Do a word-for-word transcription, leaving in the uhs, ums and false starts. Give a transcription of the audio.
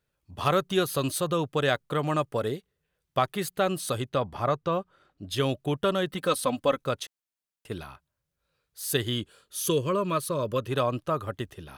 ଭାରତୀୟ ସଂସଦ ଉପରେ ଆକ୍ରମଣ ପରେ ପାକିସ୍ତାନ ସହିତ ଭାରତ ଯେଉଁ କୂଟନୈତିକ ସମ୍ପର୍କ ଛିଥିଲା, ସେହି ଷୋହଳ ମାସ ଅବଧିର ଅନ୍ତ ଘଟିଥିଲା ।